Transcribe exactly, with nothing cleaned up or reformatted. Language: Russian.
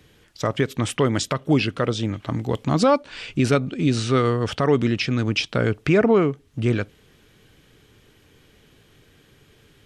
Соответственно, стоимость такой же корзины там, год назад, из, из второй величины вычитают первую, делят